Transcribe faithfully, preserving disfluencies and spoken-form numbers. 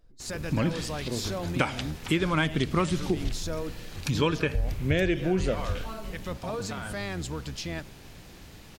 Molim? Da, idemo najprije prozivku. Izvolite. Mary Buza.